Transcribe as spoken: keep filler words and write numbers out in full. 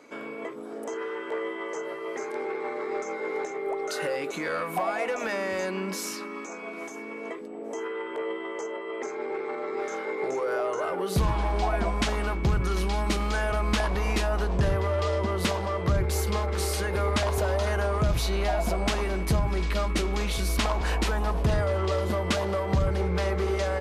Take your vitamins. Well, I was on my way to meet up with this woman that I met the other day. While I was on my break to smoke cigarettes, I hit her up, she had some weed and told me come through, we should smoke. Bring a pair of lows, don't bring no money, baby, I